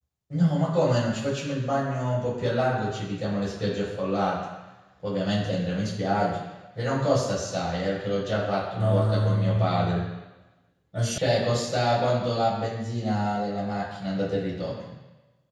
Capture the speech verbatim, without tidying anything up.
No, ma come no? Ci facciamo il bagno un po' più a largo e ci evitiamo le spiagge affollate. Poi ovviamente andremo in spiaggia e non costa assai, eh, perché l'ho già fatto una No, volta no, con mio no, padre. no. Lascia- Cioè, costa quanto la benzina della macchina andata e ritorno.